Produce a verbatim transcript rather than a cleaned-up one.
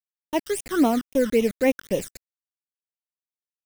I've just come up for a bit of breakfast.